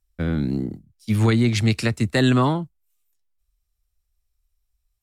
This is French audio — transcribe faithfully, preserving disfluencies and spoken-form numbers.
euh, qui voyait que je m'éclatais tellement.